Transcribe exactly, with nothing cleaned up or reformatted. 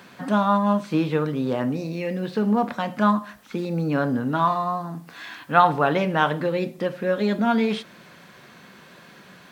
Si jolie amie, nous sommes au printemps, si mignonnement. J'en vois les marguerites fleurir dans les champs.